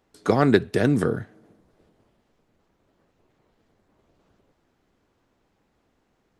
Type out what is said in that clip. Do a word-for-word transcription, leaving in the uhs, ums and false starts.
gone to Denver.